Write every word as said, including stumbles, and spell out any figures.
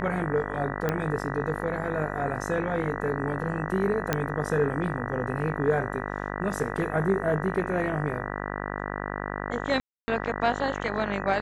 Por ejemplo, actualmente si tú te fueras a la, a la selva y te encuentras un tigre, también te pasaría lo mismo, pero tienes que cuidarte. No sé, ¿qué, a ti, a ti qué te daría más miedo? Es que lo que pasa es que, bueno, igual